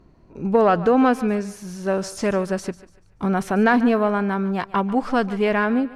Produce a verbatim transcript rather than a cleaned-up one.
Bola doma, sme s dcerou zase, ona sa nahnevala na mňa a buchla dverami